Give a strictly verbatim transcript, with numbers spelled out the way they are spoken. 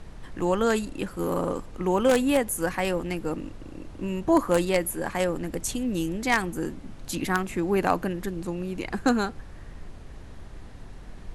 罗勒和罗勒叶子，还有那个嗯薄荷叶子，还有那个青柠，这样子挤上去，味道更正宗一点。呵呵